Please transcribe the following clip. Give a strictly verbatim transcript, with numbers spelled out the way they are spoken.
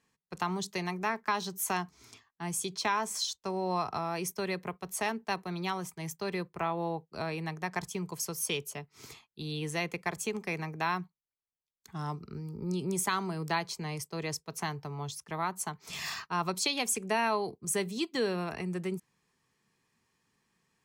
Потому что иногда кажется сейчас, что история про пациента поменялась на историю про иногда картинку в соцсети. И за этой картинкой иногда не, не самая удачная история с пациентом может скрываться. Вообще я всегда завидую эндодонтистам,